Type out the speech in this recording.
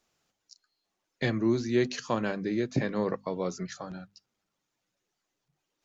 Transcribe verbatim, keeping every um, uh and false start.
امروز یک خوانندهی تنور آواز میخواند.